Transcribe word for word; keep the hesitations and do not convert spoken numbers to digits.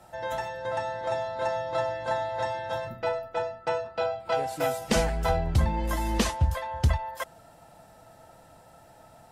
Guess who's back?